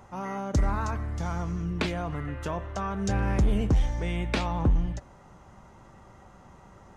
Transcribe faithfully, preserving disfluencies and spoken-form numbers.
รักคำเดียวมันจบตอนไหนไม่ต้อง